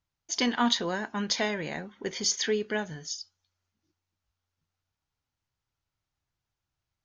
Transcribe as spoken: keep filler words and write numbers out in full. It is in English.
He was raised in Ottawa, Ontario, with his three brothers.